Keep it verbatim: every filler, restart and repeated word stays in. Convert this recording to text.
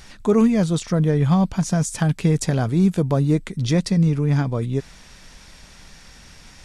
گروهی از استرالیایی‌ها پس از ترک تل‌آویو با یک جت نیروی هوایی